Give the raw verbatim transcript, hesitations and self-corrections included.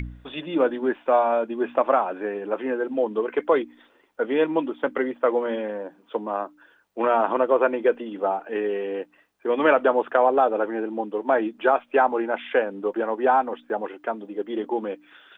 positiva di questa, di questa frase, la fine del mondo, perché poi la fine del mondo è sempre vista come insomma una, una cosa negativa e secondo me l'abbiamo scavallata la fine del mondo, ormai già stiamo rinascendo piano piano, stiamo cercando di capire come